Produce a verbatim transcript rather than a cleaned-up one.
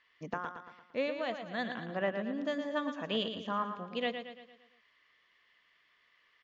일 부에서는 안 그래도 힘든 세상살이 이상한 보기를